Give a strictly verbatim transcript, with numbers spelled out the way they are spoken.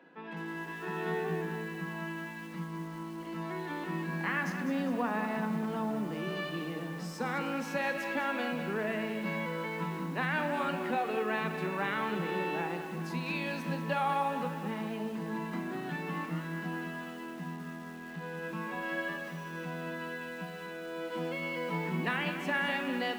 Ask me why I'm lonely here. Sunset's coming gray. Now one color wrapped around me like the tears that dull the pain. Nighttime never